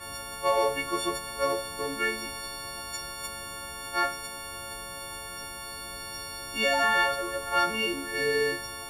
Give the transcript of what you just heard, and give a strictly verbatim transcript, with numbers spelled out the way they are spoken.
because of health problems. Yeah, I mean, uh,